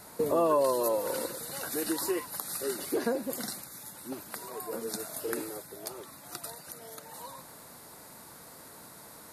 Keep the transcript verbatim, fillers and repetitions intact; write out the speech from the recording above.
Oh. Maybe six.